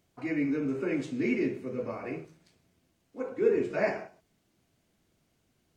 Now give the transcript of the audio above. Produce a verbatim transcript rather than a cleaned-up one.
giving them the things needed for the body, what good is that?